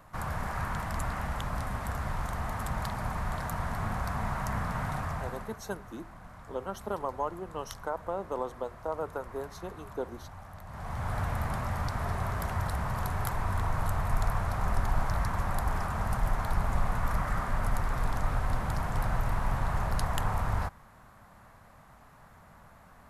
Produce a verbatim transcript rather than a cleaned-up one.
En aquest sentit, la nostra memòria no escapa de l'esmentada tendència interdisciplinària.